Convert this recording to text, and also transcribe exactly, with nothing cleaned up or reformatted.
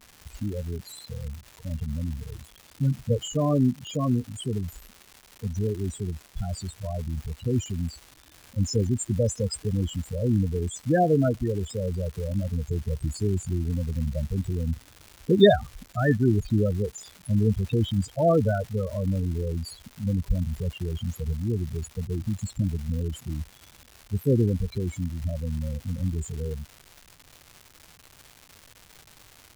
a few other uh, quantum money ways. Yep. But Sean, Sean sort of adroitly sort of passes by the implications and says it's the best explanation for our universe. Yeah, there might be other cells out there. I'm not going to take that too seriously. We're never going to bump into them. But yeah, I agree with you, Everett. And the implications are that there are many worlds, many quantum fluctuations that have yielded this, but they, he just kind of ignores the, the further implications of having uh, an endless array of